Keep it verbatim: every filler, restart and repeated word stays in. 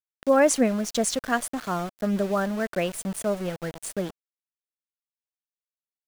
Flora's room was just across the hall from the one where Grace and Sylvia were to sleep.